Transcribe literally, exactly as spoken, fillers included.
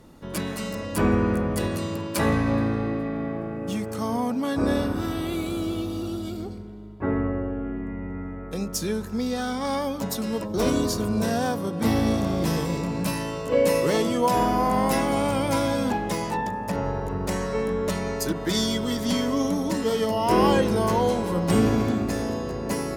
You called my name and took me out to a place I've never been. Where you are, to be with you, where your eyes are over me.